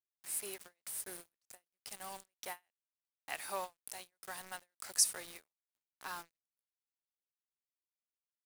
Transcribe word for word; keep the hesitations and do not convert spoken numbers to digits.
favorite food that you can only get at home, that your grandmother cooks for you. Um,